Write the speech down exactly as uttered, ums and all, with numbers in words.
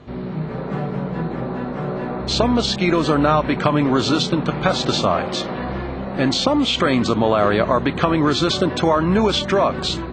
Some mosquitoes are now becoming resistant to pesticides, and some strains of malaria are becoming resistant to our newest drugs.